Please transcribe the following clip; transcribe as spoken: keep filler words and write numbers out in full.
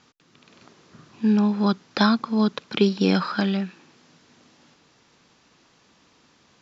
ну вот так вот приехали